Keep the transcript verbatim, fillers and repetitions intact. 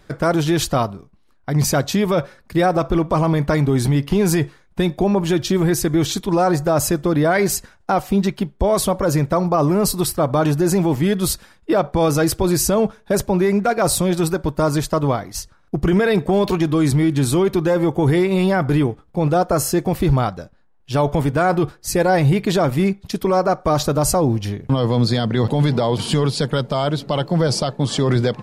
Secretários de Estado. A iniciativa, criada pelo parlamentar em dois mil e quinze, tem como objetivo receber os titulares das setoriais a fim de que possam apresentar um balanço dos trabalhos desenvolvidos e, após a exposição, responder a indagações dos deputados estaduais. O primeiro encontro de dois mil e dezoito deve ocorrer em abril, com data a ser confirmada. Já o convidado será Henrique Javi, titular da pasta da Saúde. Nós vamos em abril convidar os senhores secretários para conversar com os senhores deputados